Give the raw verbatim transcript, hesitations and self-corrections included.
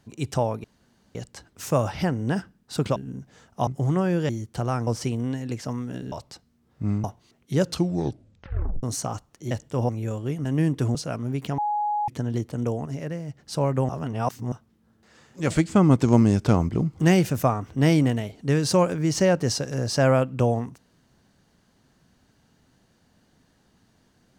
i taget för henne såklart. Ja, hon har ju rätt talang av sin liksom mm. ja, jag tror att hon satt i ett och juryn. Men nu är inte hon så här, men vi kan vara en liten då. Är det Sara Dawn? Ja. Jag fick för mig att det var Mia Törnblom. Nej för fan. Nej nej nej. Det är så, vi säger att det är Sarah Dawn.